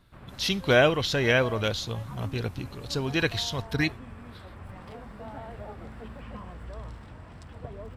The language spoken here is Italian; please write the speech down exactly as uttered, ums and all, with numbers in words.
cinque euro, sei euro adesso una birra piccola, cioè vuol dire che ci sono tri-